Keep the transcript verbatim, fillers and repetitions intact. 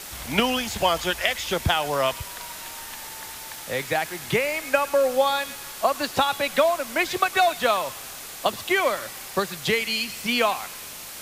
Newly sponsored Extra Power Up. Exactly. Game number one of this topic going to Mishima Dojo. Obscure versus J D C R.